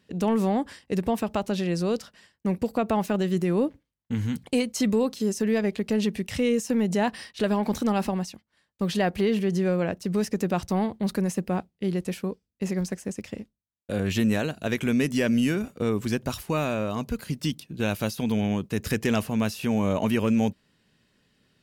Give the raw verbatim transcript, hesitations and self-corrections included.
dans le vent et de pas en faire partager les autres. Donc pourquoi pas en faire des vidéos. Mmh. Et Thibaut, qui est celui avec lequel j'ai pu créer ce média, je l'avais rencontré dans la formation. Donc je l'ai appelé, je lui ai dit bah, voilà, Thibaut, est-ce que t'es partant ? On se connaissait pas et il était chaud. Et c'est comme ça que ça s'est créé. Euh, génial. Avec le média mieux, euh, vous êtes parfois euh, un peu critique de la façon dont est traitée l'information euh, environnementale.